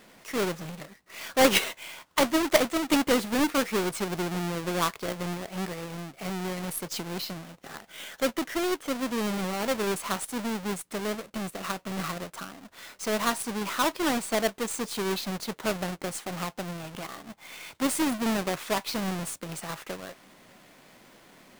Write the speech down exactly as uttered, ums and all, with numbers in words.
creative leader. Like, I don't, I don't think there's room for creativity when you're reactive and you're angry and, and you're in a situation like that. Like, the creativity in a lot of ways has to be these deliberate things that happen ahead of time. So it has to be, how can I set up this situation to prevent this from happening again? This is then the reflection in the space afterward.